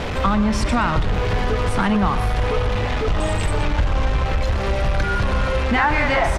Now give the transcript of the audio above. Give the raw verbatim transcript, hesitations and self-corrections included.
Anya Stroud, signing off. Now hear this.